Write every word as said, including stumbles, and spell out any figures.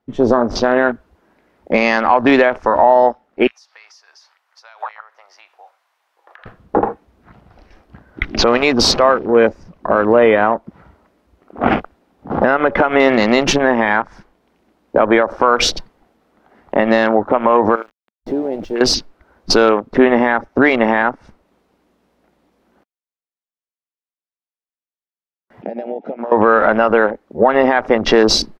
which is on center. And I'll do that for all eight spaces, so that way everything's equal. So we need to start with our layout. And I'm going to come in an inch and a half. That'll be our first. And then we'll come over two inches. So two and a half, three and a half. And then we'll come over another one and a half inches